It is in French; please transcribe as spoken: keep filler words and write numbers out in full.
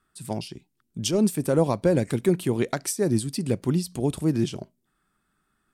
se venger. John fait alors appel à quelqu'un qui aurait accès à des outils de la police pour retrouver des gens.